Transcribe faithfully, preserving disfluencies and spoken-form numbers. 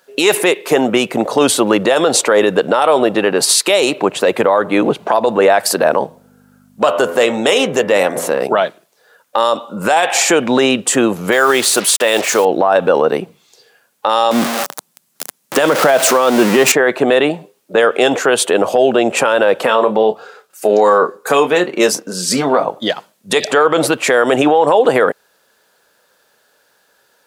If it can be conclusively demonstrated that not only did it escape, which they could argue was probably accidental, but that they made the damn thing, right? Um, that should lead to very substantial liability. Um, Democrats run the Judiciary Committee. Their interest in holding China accountable for COVID is zero. Yeah. Dick yeah. Durbin's the chairman. He won't hold a hearing.